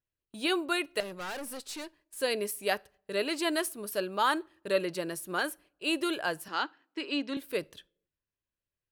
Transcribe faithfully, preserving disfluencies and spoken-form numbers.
یِم بٔڑۍ تہوار زٕ چھِ سٲنِس یتھ ریٚلِجنس مُسلمان ریٚلِجنس منٛز عید الاضحی تہٕ عید الفطر۔